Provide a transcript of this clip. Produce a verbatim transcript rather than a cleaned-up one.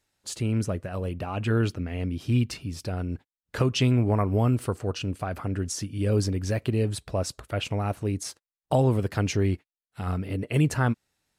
teams like the L A Dodgers, the Miami Heat. He's done coaching one-on-one for Fortune five hundred C E Os and executives, plus professional athletes all over the country. Um, and anytime